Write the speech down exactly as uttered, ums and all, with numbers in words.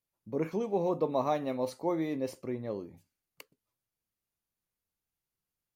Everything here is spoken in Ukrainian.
Брехливого домагання Московії не сприйняли